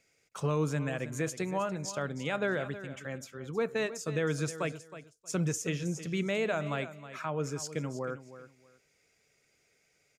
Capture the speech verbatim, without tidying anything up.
closing that existing one and starting the other, everything transfers with it. So there was just like some decisions to be made on like, how is this going to work?